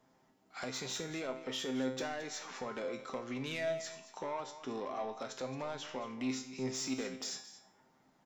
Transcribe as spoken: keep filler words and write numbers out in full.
I sincerely apologize for the inconvenience caused to our customers from this incident.